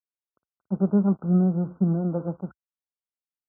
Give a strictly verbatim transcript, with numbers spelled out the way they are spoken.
Aquest és el primer jaciment d'aquestes